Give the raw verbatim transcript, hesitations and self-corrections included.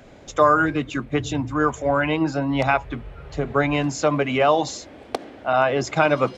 starter that you're pitching three or four innings and you have to, to bring in somebody else uh, is kind of a